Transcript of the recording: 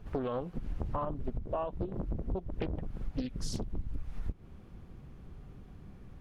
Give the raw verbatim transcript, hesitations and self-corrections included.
Pulao, armed with powerful hook-tipped beaks.